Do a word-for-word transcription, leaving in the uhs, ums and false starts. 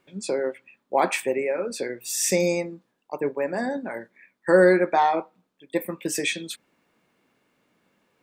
or watched videos or seen other women or heard about the different positions.